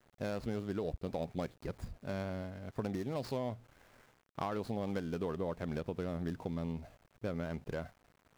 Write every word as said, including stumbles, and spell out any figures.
eh, som jo ville åpne et annet marked eh, for den bilen. Og så er det jo også nå en veldig dårlig bevart hemmelighet at det vil komme en B M W M tre